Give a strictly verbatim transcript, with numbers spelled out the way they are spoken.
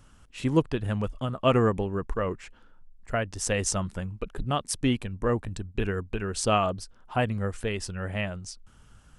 She looked at him with unutterable reproach, tried to say something, but could not speak and broke into bitter, bitter sobs, hiding her face in her hands.